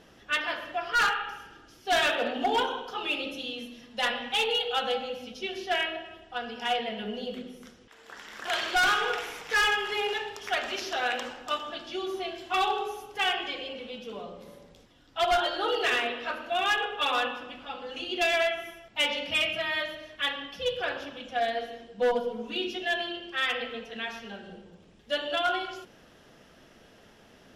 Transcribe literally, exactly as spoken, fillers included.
and has perhaps served more communities than any other institution on the island of Nevis. A long-standing tradition of producing outstanding individuals. Our alumni have gone on to become leaders, educators, and key contributors both regionally and internationally. The knowledge